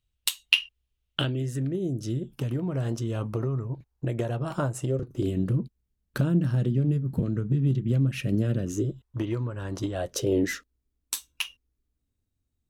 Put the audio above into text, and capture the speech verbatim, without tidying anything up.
Amaizi mingi gari omu rangi ya bururu nigaraba ahansi y'orutindo kandi hariyo n'ebikondo bibiri by'amashanyarazi biri omu rangi ya kyenju.